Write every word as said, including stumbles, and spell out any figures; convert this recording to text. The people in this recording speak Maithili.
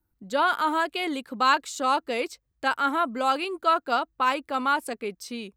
जँ अहाँकेँ लिखबाक शौक अछि तँ अहाँ ब्लॉगिंग कऽ कऽ पाइ कमा सकैत छी।